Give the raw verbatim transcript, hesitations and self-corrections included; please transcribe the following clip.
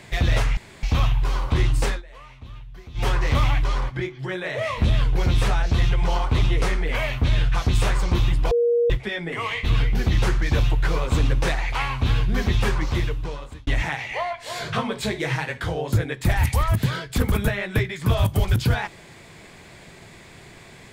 L A, uh, big silly, big money, big really. When I'm sliding in the mark and you hear me, I be slicing with these b****s, you feel me? Let me rip it up for cuz in the back. Let me flip it, get a buzz in your hat. I'ma tell you how to cause an attack. Timberland ladies love on the track.